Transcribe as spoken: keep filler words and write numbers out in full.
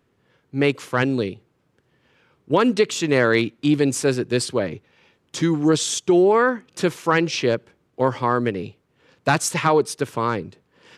make friendly. One dictionary even says it this way: to restore to friendship or harmony. That's how it's defined.